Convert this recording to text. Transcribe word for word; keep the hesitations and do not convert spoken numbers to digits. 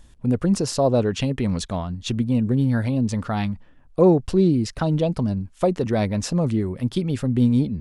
When the princess saw that her champion was gone, she began wringing her hands and crying, "Oh, please, kind gentlemen, fight the dragon, some of you, and keep me from being eaten."